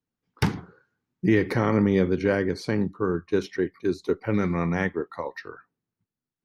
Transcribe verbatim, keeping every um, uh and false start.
The economy of the Jagatsinghpur district is dependent on agriculture.